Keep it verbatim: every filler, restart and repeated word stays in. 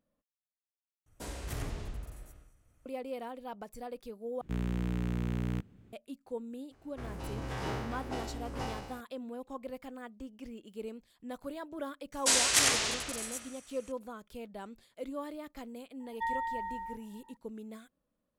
Uria riera rirambatira rikigwa ikumi kuona ati mathinacara nginya thaa imwe ukongerekana digrii igiri na kuria mbura ikaura gikiro kinene nginya kindu thaa kenda riua riakane na gikiro kia digrii ikumi na